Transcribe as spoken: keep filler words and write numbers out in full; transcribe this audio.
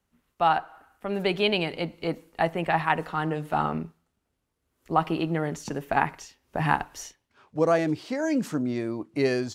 But from the beginning, it, it, it I think I had a kind of um, lucky ignorance to the fact, perhaps. What I am hearing from you is